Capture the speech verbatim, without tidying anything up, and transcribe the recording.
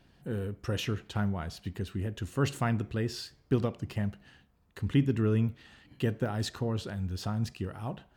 uh, pressure time-wise, because we had to first find the place, build up the camp, complete the drilling, get the ice cores and the science gear out,